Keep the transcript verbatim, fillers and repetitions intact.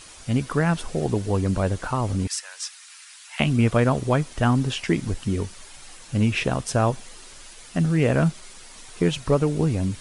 and he grabs hold of William by the collar and he says, "Hang me if I don't wipe down the street with you." And he shouts out, "Henrietta, here's Brother William.